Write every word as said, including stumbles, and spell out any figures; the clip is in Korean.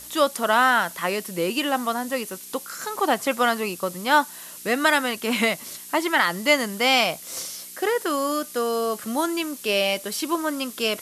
주어터랑 다이어트 내기를 한번 한 적이 있어서 또 큰 코 다칠 뻔한 적이 있거든요. 웬만하면 이렇게 하시면 안 되는데 그래도 또 부모님께 또 시부모님께